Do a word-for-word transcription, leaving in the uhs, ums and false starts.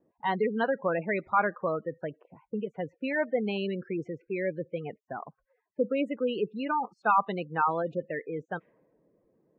And there's another quote, a Harry Potter quote that's like, I think it says, fear of the name increases fear of the thing itself. So basically, if you don't stop and acknowledge that there is something